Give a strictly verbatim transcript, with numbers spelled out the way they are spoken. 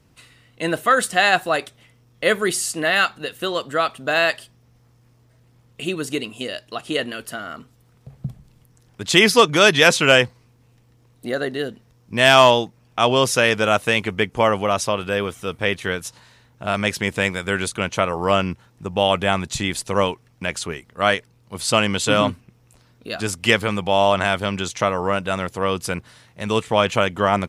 In the first half, like, every snap that Phillip dropped back, he was getting hit. Like, he had no time. The Chiefs looked good yesterday. Yeah, they did. Now, I will say that I think a big part of what I saw today with the Patriots uh, makes me think that they're just going to try to run the ball down the Chiefs' throat next week, right? With Sonny Michel. Mm-hmm. Yeah. Just give him the ball and have him just try to run it down their throats, and, and they'll probably try to grind the